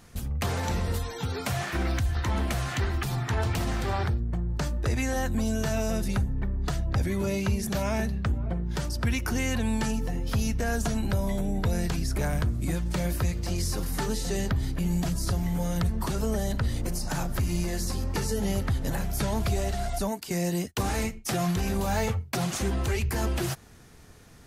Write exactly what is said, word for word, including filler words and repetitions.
Baby, let me love you every way he's not. It's pretty clear to me that he doesn't know what he's got. You're perfect, he's so full of shit. You need someone equivalent. It's obvious he isn't it, and I don't get, don't get it. Why, tell me why, don't you break up with